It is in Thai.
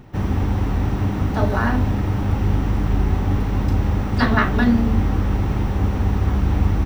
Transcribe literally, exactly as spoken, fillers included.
แต่ว่าหลังๆมัน